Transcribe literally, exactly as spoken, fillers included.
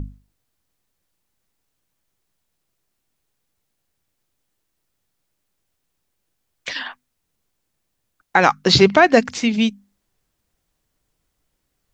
Alors, j'ai pas d'activité.